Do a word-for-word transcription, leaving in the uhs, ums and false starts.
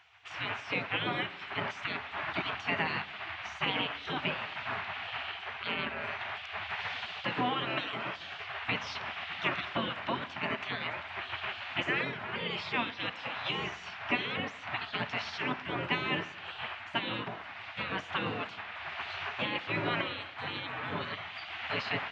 Swim Super Life and start into the sailing hobby. Um, the watermelon, which can be full of water at a time, is I'm not really sure how to use guns and how to sharpen guns, so I was told, yeah, if you want to learn more, you should